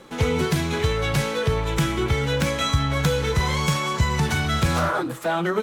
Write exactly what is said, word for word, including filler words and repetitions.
I'm the founder of